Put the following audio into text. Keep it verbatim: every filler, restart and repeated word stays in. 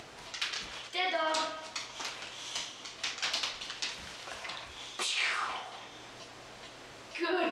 Dedo! Good.